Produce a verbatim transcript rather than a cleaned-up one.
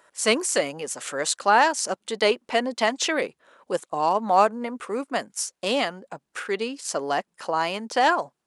Sing Sing is a first-class, up-to-date penitentiary with all modern improvements and a pretty select clientele.